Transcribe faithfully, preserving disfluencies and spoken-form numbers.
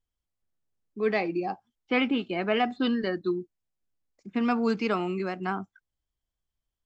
Good idea. चल ठीक है, पहले अब सुन ले तू, फिर मैं भूलती रहूंगी वरना।